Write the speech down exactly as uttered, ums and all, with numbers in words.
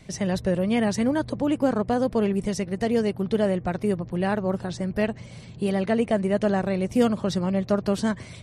En Las Pedroñeras, en un acto público arropado por el vicesecretario de Cultura del Partido Popular, Borja Semper, y el alcalde y candidato a la reelección, José Manuel Tortosa,